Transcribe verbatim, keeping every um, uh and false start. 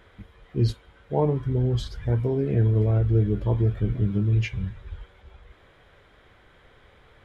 is one of the most heavily and reliably Republican in the nation.